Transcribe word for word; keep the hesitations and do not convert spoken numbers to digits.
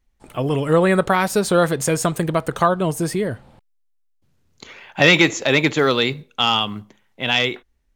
a little early in the process, or if it says something about the Cardinals this year. I think it's I think it's early, um, and I